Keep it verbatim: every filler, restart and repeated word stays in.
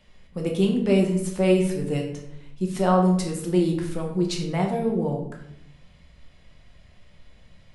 When the king bathed his face with it, he fell into a sleep from which he never awoke.